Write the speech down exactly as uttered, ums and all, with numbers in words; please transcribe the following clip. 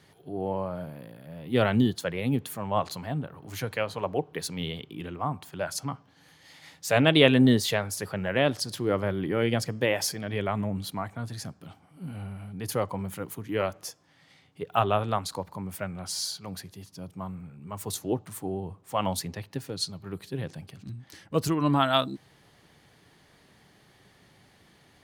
och eh, göra en utvärdering utifrån vad allt som händer och försöka sålla bort det som är irrelevant för läsarna. Sen när det gäller nyhetstjänster generellt så tror jag väl, jag är ganska bäsig när det gäller annonsmarknaden till exempel. Eh, det tror jag kommer för, för att göra att alla landskap kommer förändras långsiktigt. Att man, man får svårt att få, få annonsintäkter för sina produkter helt enkelt. Mm. Vad tror du de här